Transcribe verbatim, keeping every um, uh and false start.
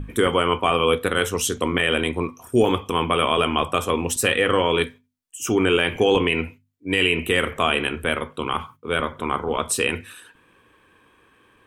työvoimapalveluiden resurssit on meillä niin kuin huomattavan paljon alemmalla tasolla. Musta se ero oli suunnilleen kolmin, nelinkertainen verrattuna, verrattuna Ruotsiin.